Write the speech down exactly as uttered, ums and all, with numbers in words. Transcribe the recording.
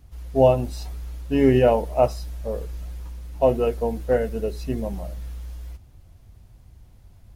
Once, Liu Yao asked her, How does that compare to the Sima mine?